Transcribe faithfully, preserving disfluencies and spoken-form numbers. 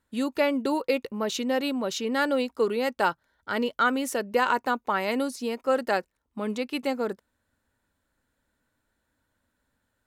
you can do it machinery मशिनानूय करूं येता आनी आमी सद्या आतां पांयानूच हें करतात म्हणजे कितें कर